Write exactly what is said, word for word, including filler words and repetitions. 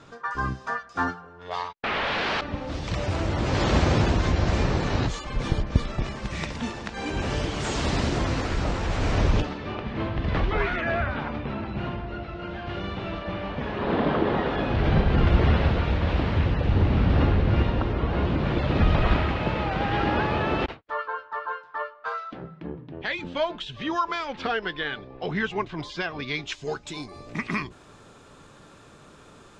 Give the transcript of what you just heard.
Hey folks, viewer mail time again. Oh, here's one from Sally, age fourteen.